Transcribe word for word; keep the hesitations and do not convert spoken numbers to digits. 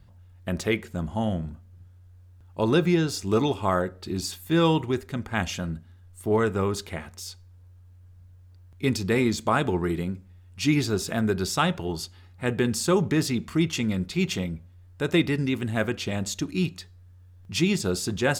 and take them home. Olivia's little heart is filled with compassion for those cats. In today's Bible reading, Jesus and the disciples had been so busy preaching and teaching that they didn't even have a chance to eat. Jesus suggested